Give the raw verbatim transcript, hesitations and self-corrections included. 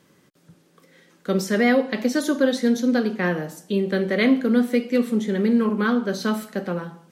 Com sabeu, aquestes operacions són delicades i intentarem que no afecti el funcionament normal de Softcatalà.